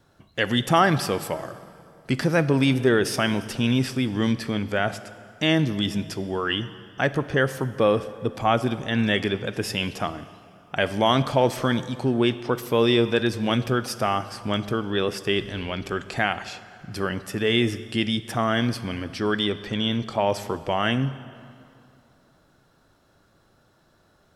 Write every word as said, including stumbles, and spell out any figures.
Every time so far. Because I believe there is simultaneously room to invest and reason to worry, I prepare for both the positive and negative at the same time. I have long called for an equal weight portfolio that is one-third stocks, one-third real estate, and one-third cash. During today's giddy times when majority opinion calls for buying,